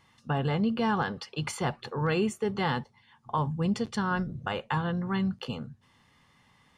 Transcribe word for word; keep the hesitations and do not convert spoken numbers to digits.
by Lenny Gallant, except Raise the Dead of Wintertime by Alan Rankin.